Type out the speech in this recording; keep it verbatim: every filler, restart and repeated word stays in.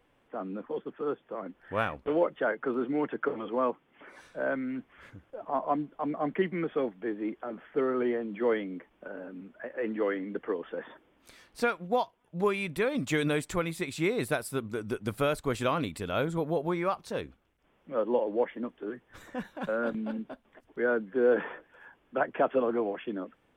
than there was the first time. Wow. So watch out, because there's more to come as well. Um, I'm, I'm I'm keeping myself busy and thoroughly enjoying um, enjoying the process. So what were you doing during those twenty-six years? That's the the, the first question I need to know. Is what, what were you up to? Well, a lot of washing up to do. um, we had uh, back catalogue of washing up.